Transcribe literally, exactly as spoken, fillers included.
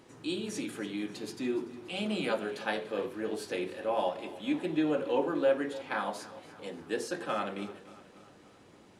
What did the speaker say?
easy for you to do any other type of real estate at all. If you can do an over-leveraged house in this economy,